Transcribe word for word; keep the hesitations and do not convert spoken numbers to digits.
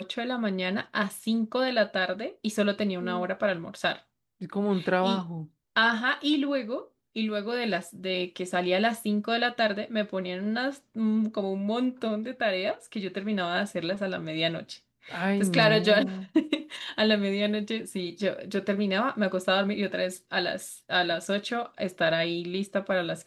ocho de la mañana a cinco de la tarde y solo tenía una Mm. hora para almorzar. Es como un Y, trabajo. ajá, y luego, y luego de las, de que salía a las cinco de la tarde, me ponían unas, mm, como un montón de tareas que yo terminaba de hacerlas a la medianoche. Ay, Entonces, claro, yo no. a la medianoche, sí, yo, yo terminaba, me acostaba a dormir y otra vez a las, a las ocho estar ahí lista para las